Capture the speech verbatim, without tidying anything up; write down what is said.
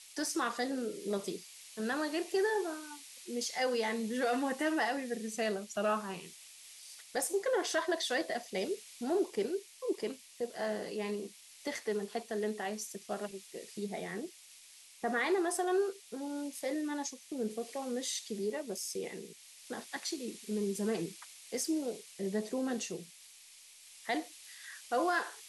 تسمع فيلم لطيف، انما غير كده ما مش قوي يعني، مش ببقى مهتمة قوي بالرسالة بصراحة يعني. بس ممكن ارشح لك شوية افلام، ممكن ممكن تبقى يعني تخدم الحتة اللي انت عايز تتفرج فيها يعني. فمعانا مثلا مم، فيلم انا شفته من فترة مش كبيرة بس يعني، لا اكشلي من زمان، اسمه ذا ترومان شو. حلو. هو